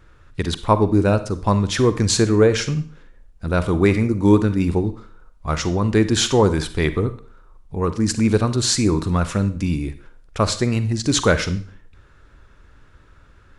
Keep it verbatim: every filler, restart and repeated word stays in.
It is probably that, upon mature consideration, and after weighing the good and evil, I shall one day destroy this paper, or at least leave it under seal to my friend D, trusting in his discretion